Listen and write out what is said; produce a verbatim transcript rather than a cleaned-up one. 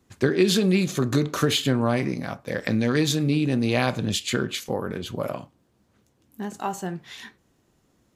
There is a need for good Christian writing out there, and there is a need in the Adventist church for it as well. That's awesome.